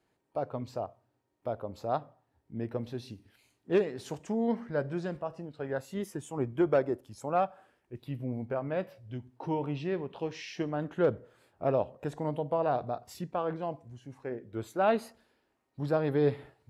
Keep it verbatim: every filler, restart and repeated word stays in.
Pas comme ça, pas comme ça, mais comme ceci. Et surtout, la deuxième partie de notre exercice, ce sont les deux baguettes qui sont là et qui vont vous permettre de corriger votre chemin de club. Alors, qu'est-ce qu'on entend par là? Bah, si par exemple, vous souffrez de slice, vous arrivez